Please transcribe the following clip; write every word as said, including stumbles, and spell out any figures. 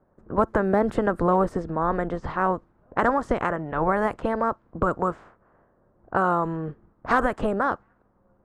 what the mention of Lois's mom and just how, I don't want to say out of nowhere that came up, but with um how that came up.